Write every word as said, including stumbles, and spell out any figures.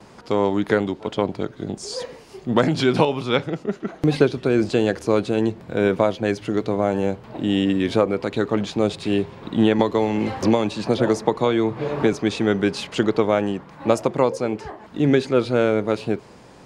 To weekendu początek, więc będzie dobrze. Myślę, że to jest dzień jak co dzień. Ważne jest przygotowanie i żadne takie okoliczności nie mogą zmącić naszego spokoju, więc musimy być przygotowani na sto procent i myślę, że właśnie